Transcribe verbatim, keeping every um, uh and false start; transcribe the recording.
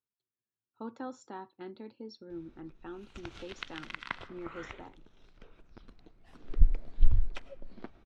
Hotel staff entered his room and found him face down, near his bed.